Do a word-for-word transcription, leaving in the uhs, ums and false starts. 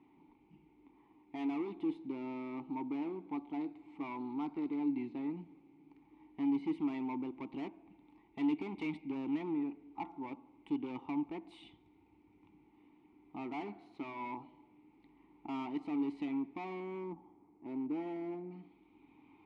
And I will choose the mobile portrait from Material Design, and this is my mobile portrait. And you can change the name artwork to the home page. Alright, so uh, it's only simple, and then